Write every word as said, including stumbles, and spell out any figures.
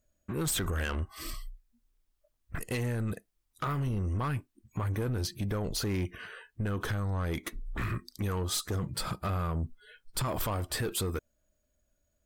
Instagram. And I mean, my my goodness, you don't see no kind of like, you know, scum, um, top five tips of the